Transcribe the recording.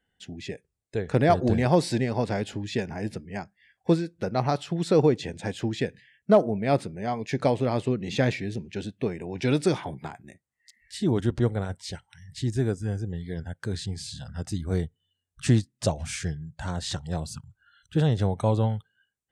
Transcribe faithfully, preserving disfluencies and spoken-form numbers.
出现，对，可能要五年后十年后才会出现还是怎么样，或是等到他出社会前才出现，那我们要怎么样去告诉他说你现在学什么就是对的？我觉得这个好难欸。其实我觉得不用跟他讲，其实这个真的是每一个人他个性使然，他自己会去找寻他想要什么。就像以前我高中